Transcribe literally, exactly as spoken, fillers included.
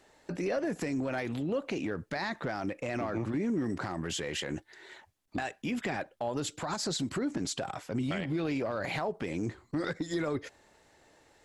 But the other thing, when I look at your background and our mm-hmm. green room conversation, uh, you've got all this process improvement stuff. I mean, you right. really are helping, you know,